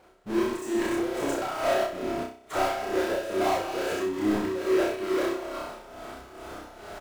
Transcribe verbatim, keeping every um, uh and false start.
Mögen Sie den Fokus erhalten, fragte der letzte Lautsprecher den Junior Redakteur.